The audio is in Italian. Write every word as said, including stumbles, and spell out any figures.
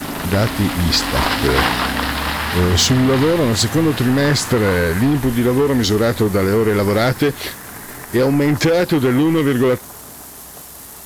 dati Istat. Eh, sul lavoro, nel secondo trimestre l'input di lavoro misurato dalle ore lavorate è aumentato dell'uno virgola